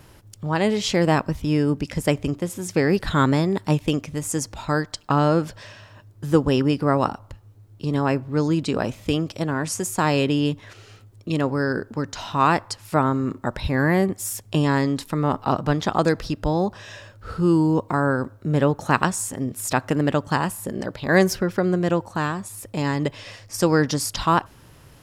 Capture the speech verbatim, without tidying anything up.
I wanted to share that with you because I think this is very common. I think this is part of the way we grow up. You know, I really do. I think in our society, you know, we're we're taught from our parents and from a, a bunch of other people who are middle class and stuck in the middle class, and their parents were from the middle class. And so we're just taught